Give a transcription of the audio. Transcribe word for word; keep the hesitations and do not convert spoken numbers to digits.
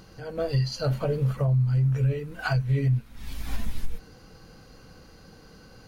Diana is suffering from migraine again.